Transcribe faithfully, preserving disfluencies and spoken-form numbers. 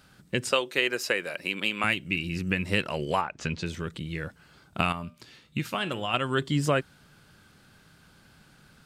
It's okay to say that. He, he might be. He's been hit a lot since his rookie year. Um, you find a lot of rookies like